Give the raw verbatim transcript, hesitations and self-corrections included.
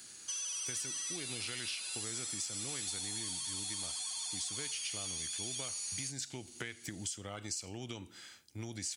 te se ujedno želiš povezati sa novim zanimljivim ljudima koji su već članovi kluba. Biznis klub pet u suradnji sa Ludom nudi